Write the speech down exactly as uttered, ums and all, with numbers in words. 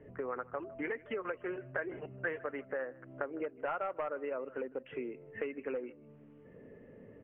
வணக்கம். இலக்கிய உலகில் தனி முத்திரை பதித்த கவிஞர் தாரா பாரதி அவர்களை பற்றி செய்திகளை